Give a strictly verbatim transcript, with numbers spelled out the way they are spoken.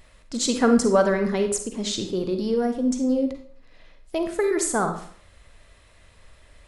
Did she come to Wuthering Heights because she hated you? I continued. Think for yourself.